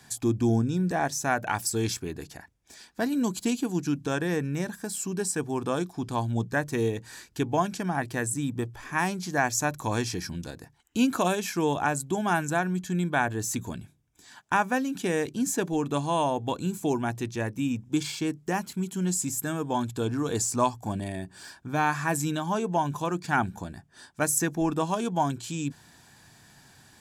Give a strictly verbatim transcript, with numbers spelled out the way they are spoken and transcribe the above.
دو و نیم درصد افزایش پیدا کرد. ولی نکته‌ای که وجود داره نرخ سود سپرده‌های کوتاه مدته که بانک مرکزی به پنج درصد کاهششون داده. این کاهش رو از دو منظر میتونیم بررسی کنیم. اول اینکه این سپرده‌ها با این فرمت جدید به شدت میتونه سیستم بانکداری رو اصلاح کنه و هزینه‌های بانک‌ها رو کم کنه و سپرده‌های بانکی